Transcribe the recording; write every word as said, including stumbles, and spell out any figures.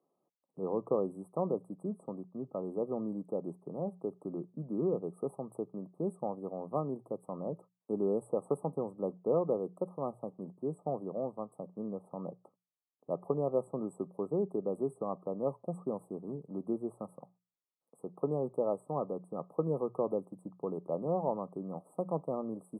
Les records existants d'altitude sont détenus par les avions militaires d'espionnage tels que le U deux avec soixante-sept mille pieds, soit environ vingt mille quatre cents mètres, et le S R soixante et onze Blackbird avec quatre-vingt-cinq mille pieds, soit environ vingt-cinq mille neuf cents mètres. La première version de ce projet était basée sur un planeur construit en série, le D G cinq cents. Cette première itération a battu un premier record d'altitude pour les planeurs en atteignant cinquante et un mille six